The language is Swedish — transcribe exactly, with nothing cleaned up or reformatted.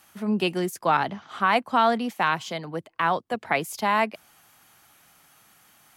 from Giggly Squad. High quality fashion without the price tag.